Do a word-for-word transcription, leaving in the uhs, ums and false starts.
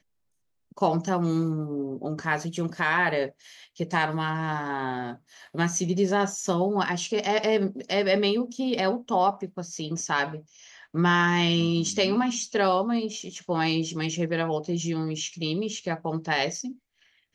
conta um, um caso de um cara que tá numa uma civilização, acho que é, é, é, é meio que é utópico, assim, sabe? Mas tem Uhum. umas tramas, tipo, umas, umas reviravoltas de uns crimes que acontecem.